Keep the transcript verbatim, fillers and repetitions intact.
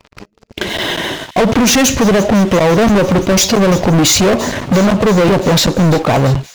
El procés podrà concloure amb la proposta de la Comissió de no proveir la plaça convocada.